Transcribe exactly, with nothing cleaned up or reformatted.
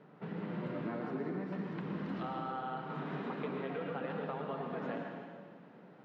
Nah, sendiri mas? Uh, makin dihandle harian terutama buat pembahasan.